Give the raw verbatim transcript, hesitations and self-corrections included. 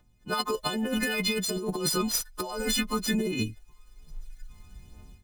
నాకు under graduate చదువు కోసం స్కాలర్షిప్ వచ్చింది.